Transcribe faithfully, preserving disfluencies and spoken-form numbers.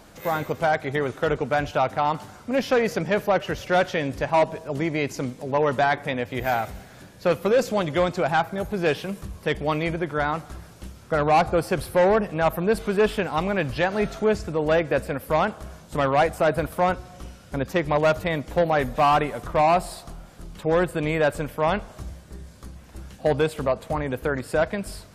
Brian Klepacka here with Critical Bench dot com. I'm going to show you some hip flexor stretching to help alleviate some lower back pain if you have. So for this one, you go into a half kneel position, take one knee to the ground. I'm going to rock those hips forward. And now from this position, I'm going to gently twist to the leg that's in front. So my right side's in front. I'm going to take my left hand, pull my body across towards the knee that's in front. Hold this for about twenty to thirty seconds.